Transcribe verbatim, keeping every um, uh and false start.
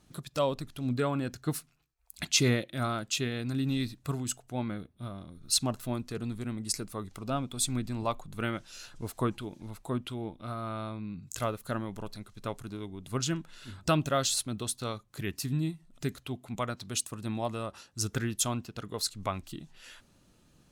капитала, тъй като моделът ни е такъв, че, а, че нали, ние първо изкупуваме а, смартфоните, реновираме ги, след това ги продаваме. Тоест има един лак от време, в който, в който а, трябва да вкараме оборотен капитал преди да го отвържем. Mm-hmm. Там трябваше да сме доста креативни, тъй като компанията беше твърде млада за традиционните търговски банки.